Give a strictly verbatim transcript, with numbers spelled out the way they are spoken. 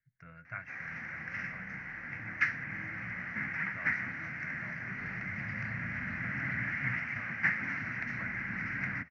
的大学看到到香港看到